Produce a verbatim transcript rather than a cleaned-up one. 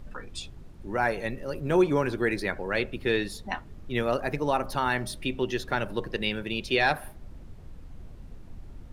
fruit. Right. And like, know what you own is a great example, right? Because, yeah. you know, I think a lot of times people just kind of look at the name of an E T F